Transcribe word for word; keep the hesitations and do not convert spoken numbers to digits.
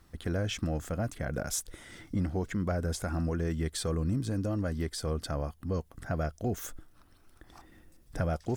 کلش موافقت کرده است. این حکم بعد از تحمل یک سال و نیم زندان و یک سال توقف توقف توقف